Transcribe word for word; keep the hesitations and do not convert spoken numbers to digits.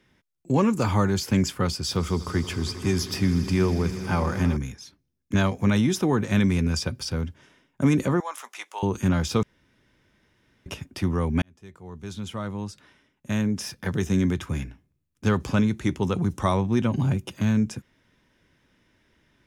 One of the hardest things for us as social creatures is to deal with our enemies. Now, when I use the word enemy in this episode, I mean everyone from people in our social to romantic or business rivals and everything in between. There are plenty of people that we probably don't like, and